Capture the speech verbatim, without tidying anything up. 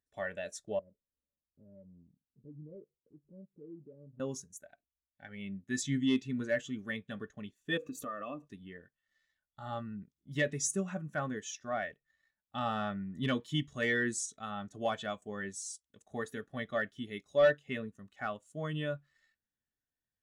part of that squad. Um, but you know, it's gone slowly downhill since that. I mean, this U V A team was actually ranked number twenty-fifth to start off the year. Um, yet they still haven't found their stride. Um, you know, key players um, to watch out for is, of course, their point guard, Kihei Clark, hailing from California.